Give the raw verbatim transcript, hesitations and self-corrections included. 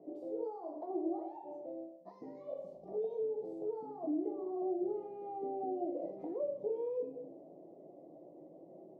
Troll. A what? Ice cream troll. No way. Hi, kids.